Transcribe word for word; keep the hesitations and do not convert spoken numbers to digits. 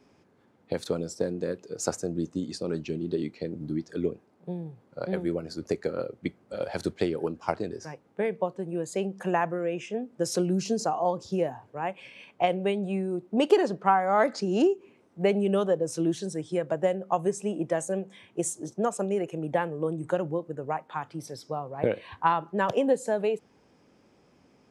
have to understand that uh, sustainability is not a journey that you can do it alone. Mm. Uh, mm. Everyone has to take a big, uh, have to play your own part in this. Right, very important. You were saying collaboration. The solutions are all here, right? And when you make it as a priority, then you know that the solutions are here. But then obviously it doesn't. It's, it's not something that can be done alone. You've got to work with the right parties as well, right? right. Um, now in the surveys.